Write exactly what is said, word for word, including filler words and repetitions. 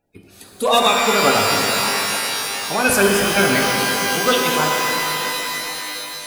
तो अब आपको मैं बताता हूँ, हमारे सर्विस सेंटर में गूगल इफेक्ट